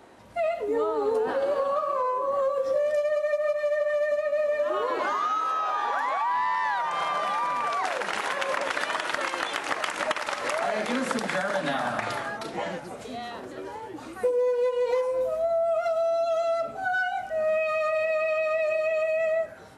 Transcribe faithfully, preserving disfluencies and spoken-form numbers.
Alright, give us some German now.